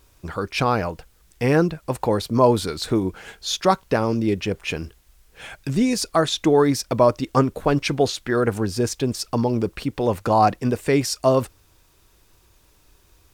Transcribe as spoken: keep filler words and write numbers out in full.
her child, and, of course, Moses, who struck down the Egyptian. These are stories about the unquenchable spirit of resistance among the people of God in the face of